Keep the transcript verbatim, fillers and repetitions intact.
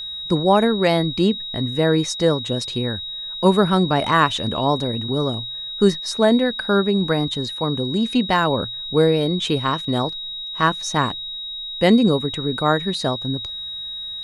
The water ran deep and very still just here, overhung by ash and alder and willow, whose slender curving branches formed a leafy bower wherein she half knelt, half sat, bending over to regard herself in the